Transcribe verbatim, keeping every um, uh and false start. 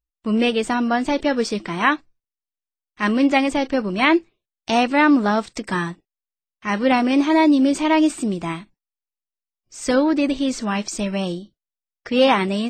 문맥에서 한번 살펴보실까요? 앞문장을 살펴보면 Abraham loved God. 아브람은 하나님을 사랑했습니다. So did his wife Sarai. 그의 아내인